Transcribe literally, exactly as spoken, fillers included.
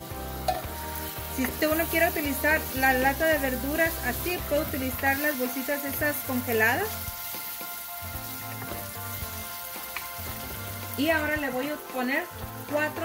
Si usted uno quiere utilizar la lata de verduras así, puede utilizar las bolsitas estas congeladas. Y ahora le voy a poner cuatro